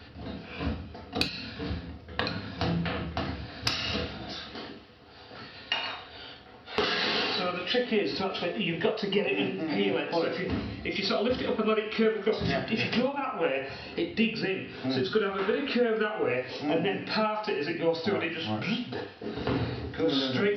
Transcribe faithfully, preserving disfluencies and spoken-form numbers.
So the trick is to actually, you've got to get it in here. So if you, if you sort of lift it up and let it curve across, yeah. if you go that way, it digs in. Mm. So it's going to have a bit of curve that way, mm. and then part it as it goes through, right. and it just right. goes straight.